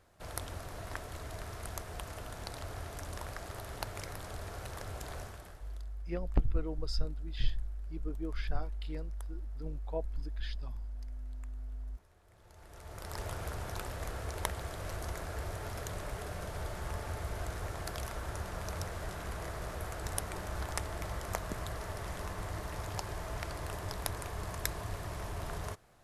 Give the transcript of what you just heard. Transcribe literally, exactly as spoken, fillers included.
Ele preparou uma sanduíche e bebeu chá quente de um copo de cristal.